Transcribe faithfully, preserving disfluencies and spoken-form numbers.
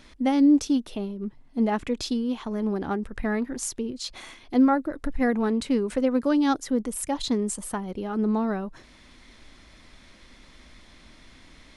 Then tea came, and after tea Helen went on preparing her speech, and Margaret prepared one too, for they were going out to a discussion society on the morrow.